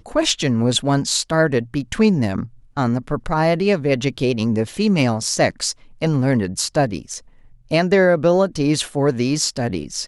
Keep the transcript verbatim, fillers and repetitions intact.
Question was once started between them on the propriety of educating the female sex in learned studies, and their abilities for these studies.